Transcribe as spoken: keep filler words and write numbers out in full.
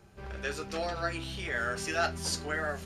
There's a door right here. See that square of